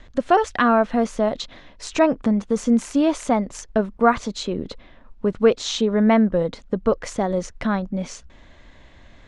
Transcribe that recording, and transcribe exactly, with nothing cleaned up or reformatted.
The first hour of her search strengthened the sincere sense of gratitude with which she remembered the bookseller's kindness.